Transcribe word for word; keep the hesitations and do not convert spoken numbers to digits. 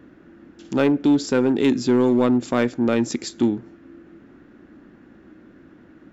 nine two seven eight zero one five nine six two.